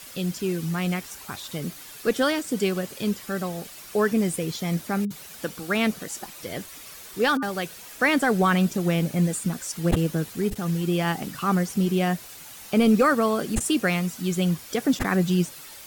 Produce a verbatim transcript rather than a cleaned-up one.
into my next question, which really has to do with internal organization from the brand perspective. We all know, like, brands are wanting to win in this next wave of retail media and commerce media. And in your role, you see brands using different strategies